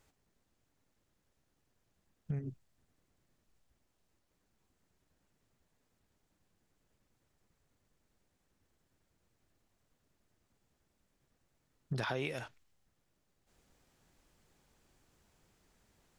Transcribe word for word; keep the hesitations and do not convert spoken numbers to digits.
مم. دي حقيقة.